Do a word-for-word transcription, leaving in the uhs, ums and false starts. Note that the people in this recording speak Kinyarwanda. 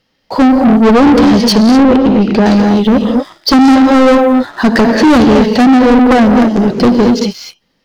ko mu Burundi hakenewe ibiganiro by'amahoro hagati ya leta n'abarwanya ubutegetsi